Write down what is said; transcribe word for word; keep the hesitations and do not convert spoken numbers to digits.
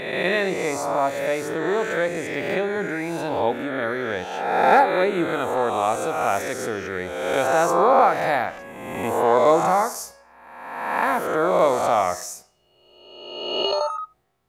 In any case, Slothface, the real trick is to kill your dreams and hope you marry rich. That way you can afford lots of plastic surgery. Just ask Robot Cat. Before Botox, after Botox.